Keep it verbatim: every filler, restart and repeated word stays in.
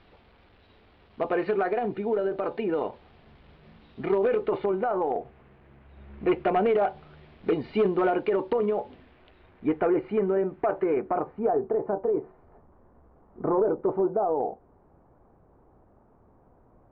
Va a aparecer la gran figura del partido, Roberto Soldado. De esta manera, venciendo al arquero Toño y estableciendo el empate parcial tres a tres. Roberto Soldado.